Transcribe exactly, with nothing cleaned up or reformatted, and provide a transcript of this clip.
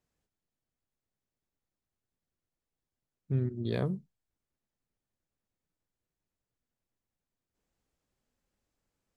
Mm, ya.